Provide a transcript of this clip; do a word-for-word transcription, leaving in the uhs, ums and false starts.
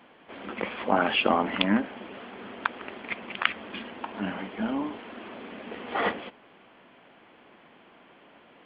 Put the flash on here. There we go.